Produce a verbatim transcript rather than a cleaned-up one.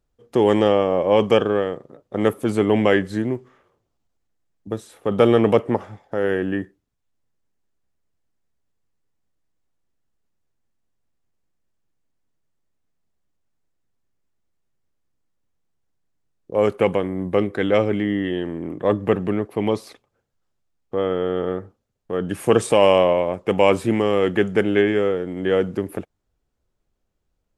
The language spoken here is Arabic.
وانا اقدر انفذ اللي هم عايزينه. بس فده اللي انا بطمح آه، ليه. اه طبعا بنك الاهلي من اكبر بنوك في مصر. ف... فدي فرصة هتبقى عظيمة جدا ليا اني اقدم في